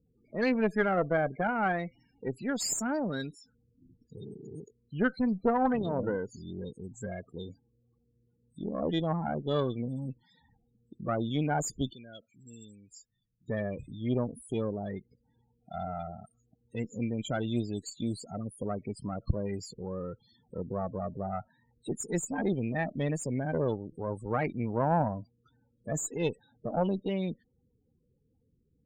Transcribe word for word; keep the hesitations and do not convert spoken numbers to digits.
And even if you're not a bad guy, if you're silent, you're condoning yeah, all this. Yeah, exactly. You already know how it goes, man. By you not speaking up means that you don't feel like, uh, and, and then try to use the excuse, I don't feel like it's my place, or or blah, blah, blah. It's it's not even that, man. It's a matter of, of right and wrong. That's it. The only thing